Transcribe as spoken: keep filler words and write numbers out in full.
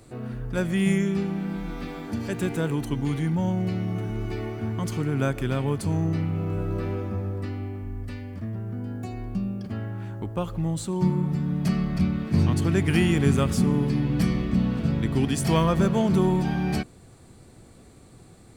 La ville était à l'autre bout du monde, entre le lac et la rotonde. Au parc Monceau, entre les grilles et les arceaux, les cours d'histoire avaient bon dos.